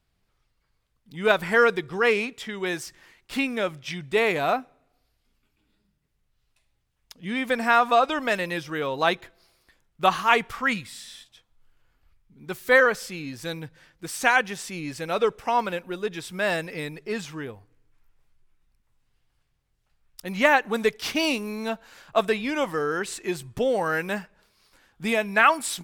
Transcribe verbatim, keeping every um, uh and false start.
You have Herod the Great, who is king of Judea. You even have other men in Israel, like the high priest, the Pharisees, and the Sadducees, and other prominent religious men in Israel. And yet, when the King of the universe is born, the announcement